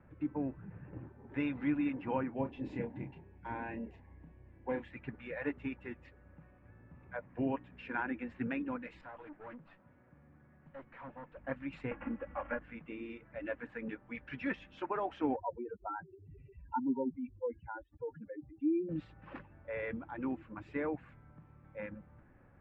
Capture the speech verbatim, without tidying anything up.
people, they really enjoy watching Celtic, and whilst they can be irritated at board shenanigans, they might not necessarily want it covered every second of every day and everything that we produce. So we're also aware of that, and we will be podcasts talking about the games. Um, I know for myself, um,